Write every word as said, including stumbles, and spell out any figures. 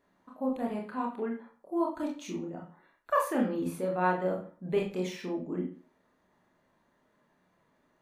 acopere capul cu o căciulă, ca să nu-i se vadă beteșugul.